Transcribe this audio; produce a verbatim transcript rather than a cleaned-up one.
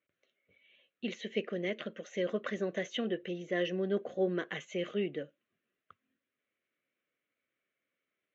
Il se fait connaître pour ses représentations de paysages monochromes assez rudes.